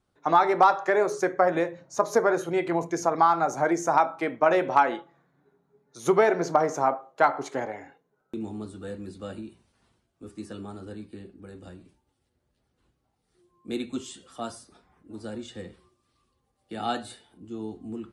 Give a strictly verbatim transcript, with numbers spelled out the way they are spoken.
हम आगे बात करें उससे पहले सबसे पहले सुनिए कि मुफ्ती सलमान अजहरी साहब के बड़े भाई जुबैर मिसबाही साहब क्या कुछ कह रहे हैं। मोहम्मद जुबैर मिसबाही मुफ्ती सलमान अजहरी के बड़े भाई, मेरी कुछ ख़ास गुजारिश है कि आज जो मुल्क